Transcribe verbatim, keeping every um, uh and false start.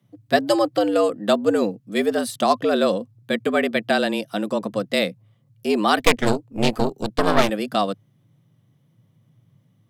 పెద్ద మొత్తంలో డబ్బును వివిధ స్టాక్లలో పెట్టుబడి పెట్టాలని అనుకోకపోతే ఈ మార్కెట్లు మీకు ఉత్తమమైనవి కావచ్చు